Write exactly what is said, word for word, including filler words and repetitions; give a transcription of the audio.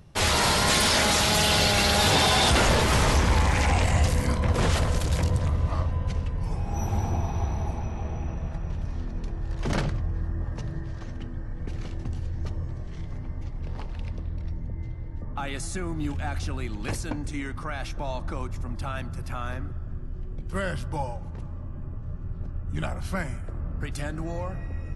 I assume you actually listen to your Crashball coach from time to time? Crashball? You're not a fan? Pretend War?